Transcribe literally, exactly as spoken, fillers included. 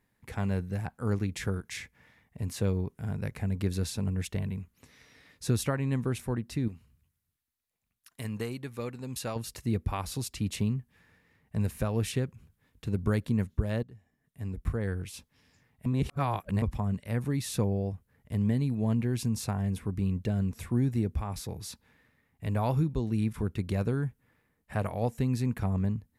kind of that early church. And so uh, that kind of gives us an understanding. So starting in verse forty-two, and they devoted themselves to the apostles' teaching and the fellowship, to the breaking of bread and the prayers. And may God upon every soul, and many wonders and signs were being done through the apostles. And all who believed were together, had all things in common,